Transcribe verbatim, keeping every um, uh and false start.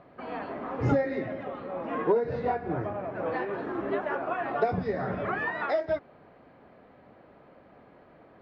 Seri, wewe jatu. Dapia.